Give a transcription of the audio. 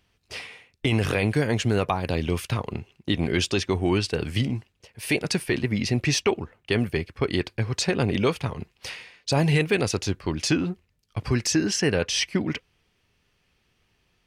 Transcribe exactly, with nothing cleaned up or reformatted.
En rengøringsmedarbejder i lufthavnen i den østrigske hovedstad Wien finder tilfældigvis en pistol gemt væk på et af hotellerne i lufthavnen. Så han henvender sig til politiet, og politiet sætter et skjult